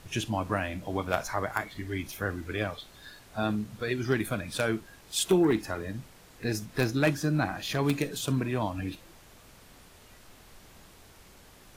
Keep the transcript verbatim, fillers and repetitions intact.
just my brain or whether that's how it actually reads for everybody else. Um, but it was really funny. So storytelling, there's there's legs in that. Shall we get somebody on who's